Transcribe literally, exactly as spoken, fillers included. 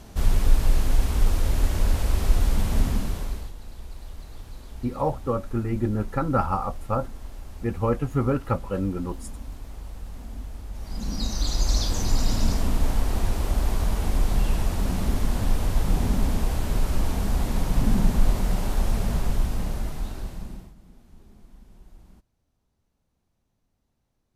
Die auch dort gelegene Kandahar-Abfahrt wird heute für Weltcuprennen genutzt.